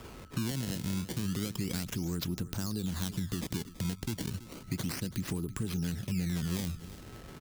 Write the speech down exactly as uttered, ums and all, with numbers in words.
He went ahead and came directly afterwards with a pound and a half of biscuit and a cookie, which he set before the prisoner and then went away.